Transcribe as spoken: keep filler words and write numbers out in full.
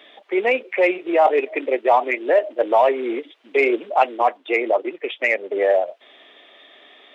பிணை கைதியாக இருக்கின்ற ஜாமீன்ல இந்த லா is fail and not jail அப்படின்னு கிருஷ்ணய்யனுடைய